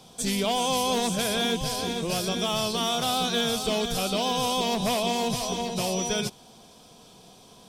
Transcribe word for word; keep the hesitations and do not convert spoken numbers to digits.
سیاهت والقمر إذ طلاها نازل